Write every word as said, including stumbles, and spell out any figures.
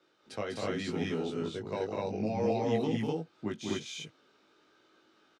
types, types of evil. There's what they call, call moral, moral evil, evil which, which